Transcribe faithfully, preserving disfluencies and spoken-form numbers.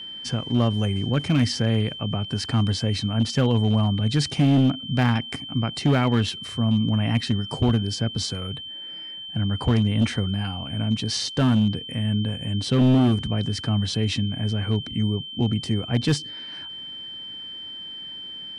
So, Love Lady, what can I say about this conversation? I'm still overwhelmed. I just came back about two hours from when I actually recorded this episode, and I'm recording the intro now, and I'm just stunned and and so moved by this conversation, as I hope you will, will be too. I just...